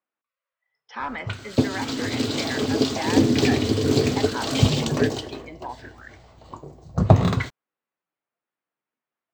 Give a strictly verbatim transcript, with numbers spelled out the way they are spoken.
Thomas is director and chair of S A D Studies at Hopkins University in Baltimore.